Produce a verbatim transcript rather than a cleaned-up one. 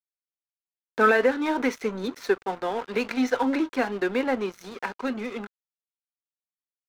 Dans la dernière décennie, cependant, l'Église anglicane de Mélanésie a connu une